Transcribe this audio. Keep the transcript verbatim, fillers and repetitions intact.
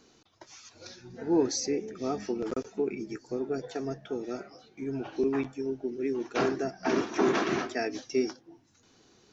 bose bavugaga ko igikorwa cy'amatora y'umukuru w'igihugu muri Uganda aricyo cyabiteye